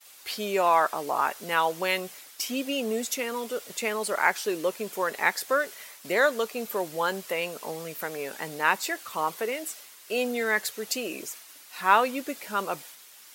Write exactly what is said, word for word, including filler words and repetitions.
P R a lot. Now, when T V news channel, channels are actually looking for an expert, they're looking for one thing only from you, and that's your confidence in your expertise. How you become a